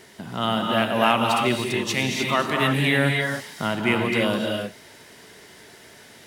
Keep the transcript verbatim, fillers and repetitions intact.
uh, that allowed us to be able to change the carpet in here, uh, to be able to